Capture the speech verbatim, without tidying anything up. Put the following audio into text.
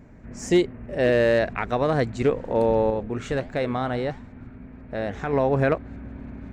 si caqabadaha jiro oo bulshada ka imaanaya xal loogu helo